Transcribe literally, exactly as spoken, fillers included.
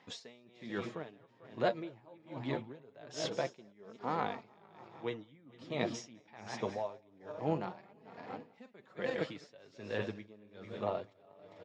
saying to your friend, let me help you get rid of that speck in your eye, when you can't see past the log in your own eye. Hypocrite, he says in the, at the beginning of uh,